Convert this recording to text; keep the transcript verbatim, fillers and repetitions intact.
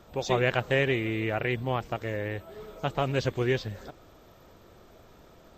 Poco sí. Había que hacer y a ritmo hasta que hasta donde se pudiese.